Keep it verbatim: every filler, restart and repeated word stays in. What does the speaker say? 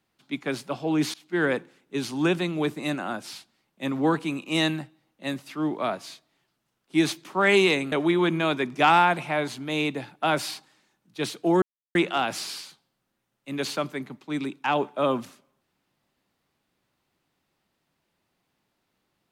because the Holy Spirit is living within us and working in and through us. He is praying that we would know that God has made us, just ordinary us, into something completely out of